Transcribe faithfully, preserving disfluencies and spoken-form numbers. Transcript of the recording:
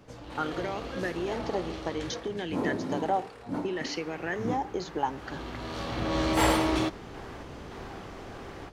El groc varia entre diferents tonalitats de groc i la seva ratlla és blanca.